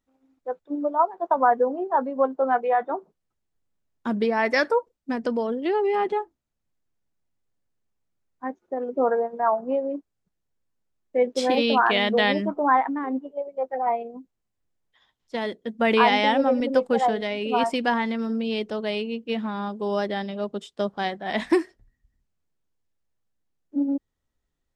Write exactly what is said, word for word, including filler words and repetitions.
जब तुम बुलाओ मैं तो तब आ जाऊंगी, अभी बोल तो मैं अभी आ जाऊँ। अभी आ जा तू। मैं तो बोल रही हूँ अभी आ जा। अच्छा चलो थोड़ी देर में आऊंगी अभी। फिर तुम्हें ठीक है, सामान दूंगी, डन। तो तुम्हारे मैं आंटी के लिए भी लेकर आई हूँ। चल बढ़िया आंटी यार, के लिए मम्मी भी तो लेकर खुश हो आई हूँ जाएगी तुम्हारे। इसी बहाने। मम्मी ये तो कहेगी कि हाँ गोवा जाने का कुछ तो फायदा है। हम्म,